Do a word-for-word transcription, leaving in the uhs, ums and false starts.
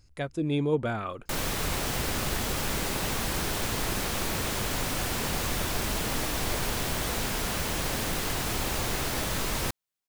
Captain Nemo bowed.